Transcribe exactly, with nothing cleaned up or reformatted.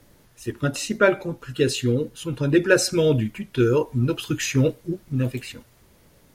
Ses principales complications sont un déplacement du tuteur, une obstruction ou une infection.